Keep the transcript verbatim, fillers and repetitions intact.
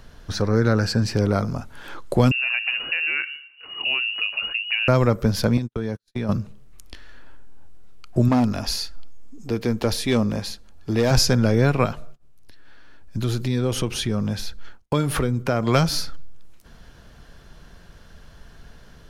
Se revela la esencia del alma. Cuando palabra, pensamiento y acción humanas de tentaciones le hacen la guerra, entonces tiene dos opciones: o enfrentarlas